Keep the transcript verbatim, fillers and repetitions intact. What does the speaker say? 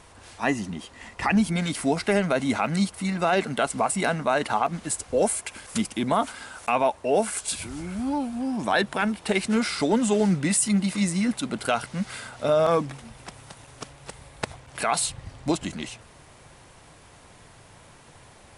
weiß ich nicht. Kann ich mir nicht vorstellen, weil die haben nicht viel Wald und das, was sie an Wald haben, ist oft, nicht immer, aber oft äh, waldbrandtechnisch schon so ein bisschen diffizil zu betrachten. Äh, krass, wusste ich nicht.